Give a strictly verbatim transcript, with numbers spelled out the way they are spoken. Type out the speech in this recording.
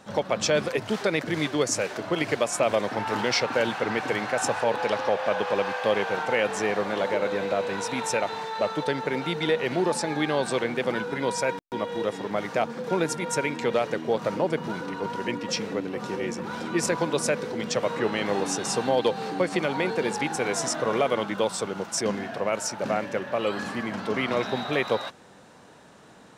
Kopacchev è tutta nei primi due set, quelli che bastavano contro il Neuchâtel per mettere in cassaforte la Coppa dopo la vittoria per tre a zero nella gara di andata in Svizzera. Battuta imprendibile e muro sanguinoso rendevano il primo set una pura formalità, con le svizzere inchiodate a quota nove punti contro i venticinque delle chieresi. Il secondo set cominciava più o meno allo stesso modo, poi finalmente le svizzere si scrollavano di dosso l'emozione di trovarsi davanti al Palla Dolfini di Torino al completo.